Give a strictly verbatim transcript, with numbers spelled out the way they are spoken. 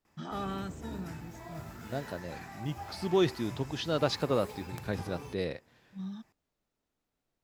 ああ、そうなんですか。なんかね、ミックスボイスという特殊な出し方だっていうふうに解説があって、あ